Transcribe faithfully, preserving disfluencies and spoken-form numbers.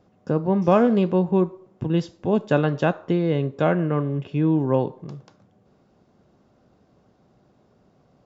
Kabumbari Neighborhood Police Post, Jalan Jati and Cairnhill Road.